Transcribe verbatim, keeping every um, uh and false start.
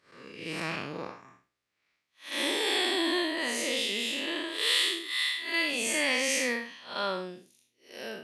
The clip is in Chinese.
嗯呃